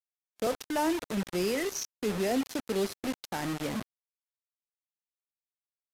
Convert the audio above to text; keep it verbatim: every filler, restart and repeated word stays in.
Schottland und Wales gehören zu Großbritannien.